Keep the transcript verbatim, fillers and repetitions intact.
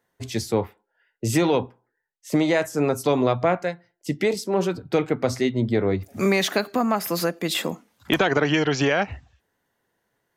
часов. Зелоб. Смеяться над словом «лопата» теперь сможет только последний герой. Миш, как по маслу запечил. Итак, дорогие друзья,